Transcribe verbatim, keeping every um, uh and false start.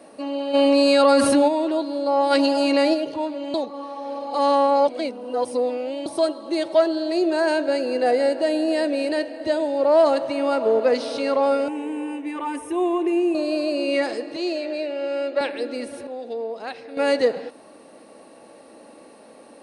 إني رسول الله إليكم قسطا مصدقا لما بين يدي من التوراة ومبشرا برسول يأتي من بعد اسمه أحمد